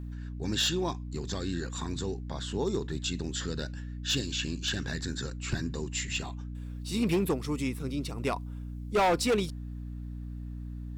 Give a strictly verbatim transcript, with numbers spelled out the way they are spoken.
我们希望有朝一日杭州把所有对机动车的限行限牌政策全都取消。习近平总书记曾经强调，要建立